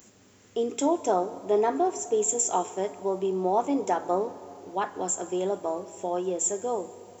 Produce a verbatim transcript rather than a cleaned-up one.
In total, the number of spaces offered will be more than double what was available four years ago.